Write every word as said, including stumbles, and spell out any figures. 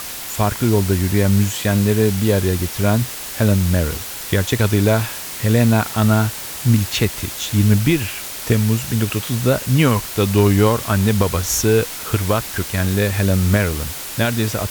farklı yolda yürüyen müzisyenleri bir araya getiren Helen Merrill. Gerçek adıyla Helena Anna Milcetic. yirmi bir Temmuz bin dokuz yüz otuzda New York'ta doğuyor. Anne babası Hırvat kökenli Helen Merrill'ın. Neredeyse